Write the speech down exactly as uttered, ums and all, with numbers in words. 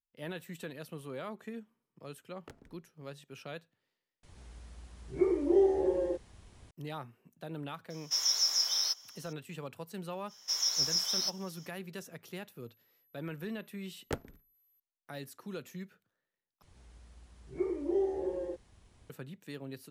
Er natürlich dann erstmal so, ja, okay, alles klar, gut, weiß ich Bescheid. Ja, dann im Nachgang ist er natürlich aber trotzdem sauer. Und dann ist dann auch immer so geil, wie das erklärt wird. Weil man will natürlich als cooler Typ verliebt wäre und jetzt